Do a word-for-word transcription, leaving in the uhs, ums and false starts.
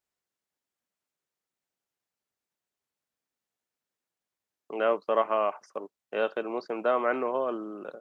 لأ بصراحة حصل، يا أخي الموسم ده مع إنه هو ال